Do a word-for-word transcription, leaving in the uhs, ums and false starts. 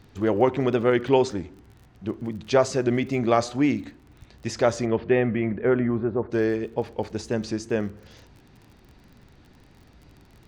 We are working with them very closely. We just had a meeting last week discussing of them being the early users of the of, of the STEM system.